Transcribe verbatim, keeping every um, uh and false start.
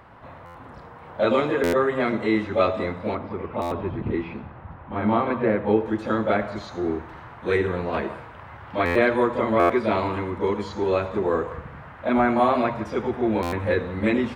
I learned at a very young age about the importance of a college education. My mom and dad both returned back to school later in life. My dad worked on Rikers Island and would go to school after work, and my mom, like the typical woman, had many